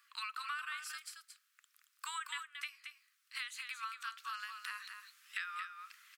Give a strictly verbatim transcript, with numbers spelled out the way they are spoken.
Ulkomaanreissut. Kuunnetti. Helsinki-Vantaat-Vallentää. Joo.